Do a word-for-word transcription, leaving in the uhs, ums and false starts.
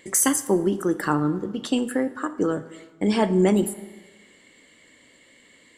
successful weekly column that became very popular and had many